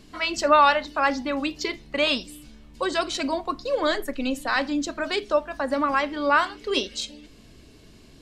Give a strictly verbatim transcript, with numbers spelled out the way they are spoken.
Realmente chegou a hora de falar de The Witcher três. O jogo chegou um pouquinho antes aqui no Inside e a gente aproveitou para fazer uma live lá no Twitch.